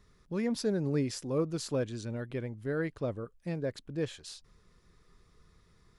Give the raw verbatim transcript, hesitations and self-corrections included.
Williamson and Lease load the sledges and are getting very clever and expeditious.